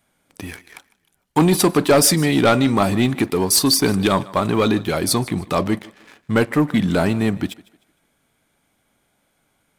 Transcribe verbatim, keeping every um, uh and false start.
دیا گیا۔ انیس سو پچاسی میں ایرانی ماہرین کے توسط سے انجام پانے والے جائزوں کے مطابق میٹرو کی لائنیں